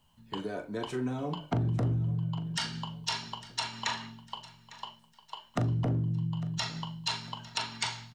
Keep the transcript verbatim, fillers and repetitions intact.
Hear that metronome? Metronome.